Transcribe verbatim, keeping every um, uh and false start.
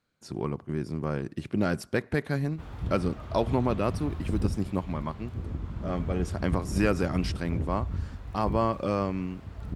zu Urlaub gewesen, weil ich bin da als Backpacker hin. Also auch nochmal dazu, ich würde das nicht nochmal machen, äh, weil es einfach sehr, sehr anstrengend war. Aber ähm,